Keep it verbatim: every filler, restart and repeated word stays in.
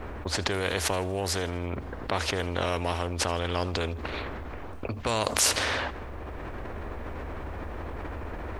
to do it if I was in back in uh, my hometown in London. But